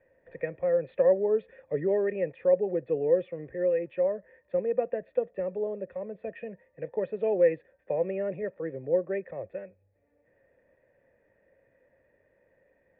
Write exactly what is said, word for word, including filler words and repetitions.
Empire and Star Wars? Are you already in trouble with Dolores from Imperial H R? Tell me about that stuff down below in the comment section, and of course, as always, follow me on here for even more great content.